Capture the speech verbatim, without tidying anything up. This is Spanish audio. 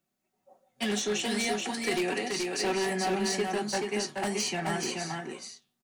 En los ocho días posteriores se ordenaron siete ataques adicionales.